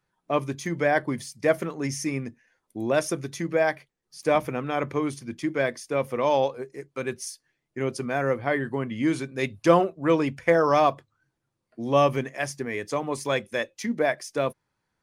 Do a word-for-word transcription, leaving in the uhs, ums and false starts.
of the two back. We've definitely seen less of the two back stuff, and I'm not opposed to the two back stuff at all. It, but it's, you know, it's a matter of how you're going to use it. And they don't really pair up Love and Estime. It's almost like that two back stuff